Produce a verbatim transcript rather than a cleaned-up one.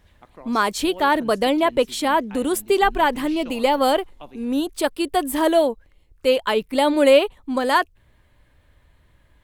माझी कार बदलण्यापेक्षा दुरुस्तीला प्राधान्य दिल्यावर मी चकितच झालो. ते ऐकल्यामुळे मला